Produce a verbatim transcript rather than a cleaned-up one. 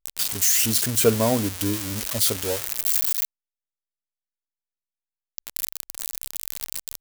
Donc j'utilise qu'une seule main au lieu de deux, un seul doigt.